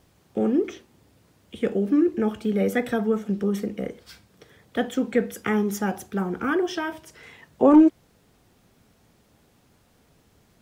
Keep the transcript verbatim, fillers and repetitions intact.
und hier oben noch die Lasergravur von Bose und Elle. Dazu gibt es einen Satz blauen Aluschafts und